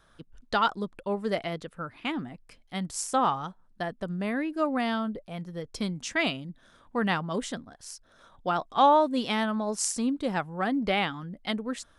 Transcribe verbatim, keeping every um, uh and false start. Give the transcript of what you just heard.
Dot looked over the edge of her hammock and saw that the merry-go-round and the tin train were now motionless, while all the animals seemed to have run down and were